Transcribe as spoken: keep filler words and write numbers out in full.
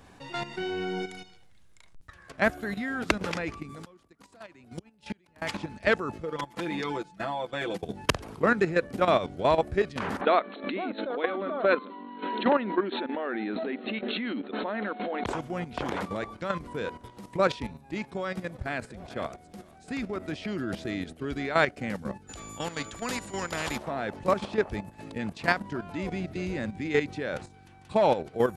After years in the making, the most exciting wing shooting action ever put on video is now available. Learn to hit dove, wild pigeons, ducks, geese, quail, and pheasant. Join Bruce and Marty as they teach you the finer points of wing shooting, like gun fit, flushing, decoying, and passing shots. See what the shooter sees through the eye camera. Only twenty-four ninety-five plus shipping in chapter D V D and V H S. Call or